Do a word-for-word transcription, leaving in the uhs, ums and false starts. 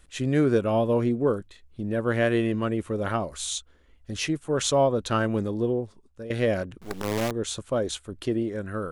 She knew that although he worked, he never had any money for the house, and she foresaw the time when the little they had would no longer suffice for Kitty and her.